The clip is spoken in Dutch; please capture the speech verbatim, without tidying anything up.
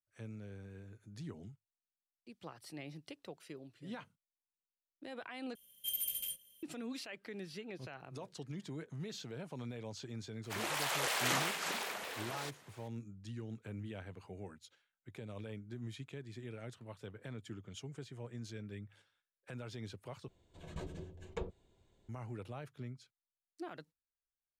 En uh, Dion... Die plaatst ineens een TikTok-filmpje. Ja. We hebben eindelijk... van hoe zij kunnen zingen Want samen. Dat tot nu toe missen we hè, van de Nederlandse inzending. Dat we live van Dion en Mia hebben gehoord. We kennen alleen de muziek hè, die ze eerder uitgebracht hebben. En natuurlijk een Songfestival-inzending. En daar zingen ze prachtig. Maar hoe dat live klinkt... Nou, dat